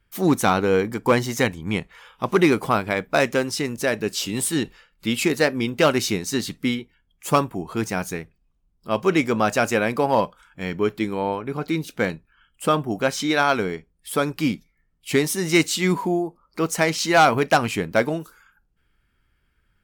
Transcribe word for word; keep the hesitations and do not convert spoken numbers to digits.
复杂的一个关系在里面啊，不得个看开，拜登现在的情势的确在民调的显示是比川普好加多啊，不得个嘛，加多人讲哦，诶，不一定哦，你看顶一遍川普跟希拉里选举，全世界几乎都猜希拉里会当选，大家说